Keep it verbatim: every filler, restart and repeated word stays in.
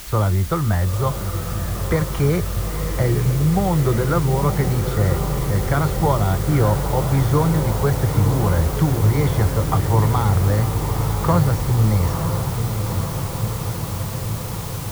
dietro il mezzo, perché è il mondo del lavoro che dice eh, cara scuola, io ho bisogno di queste figure, tu riesci a, a formarle? Cosa si innesca?